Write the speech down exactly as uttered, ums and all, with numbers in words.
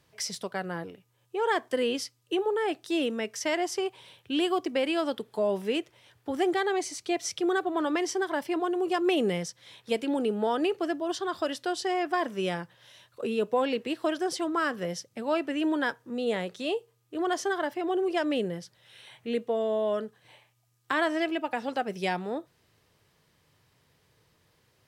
στο κανάλι. Η ώρα τρεις ήμουνα εκεί, με εξαίρεση λίγο την περίοδο του COVID που δεν κάναμε συσκέψεις και ήμουν απομονωμένη σε ένα γραφείο μόνη μου για μήνες. Γιατί ήμουν η μόνη που δεν μπορούσα να χωριστώ σε βάρδια. Οι υπόλοιποι χωρίζονταν σε ομάδες. Εγώ, επειδή ήμουνα μία εκεί, ήμουνα σε ένα γραφείο μόνη μου για μήνες. Λοιπόν, άρα δεν έβλεπα καθόλου τα παιδιά μου.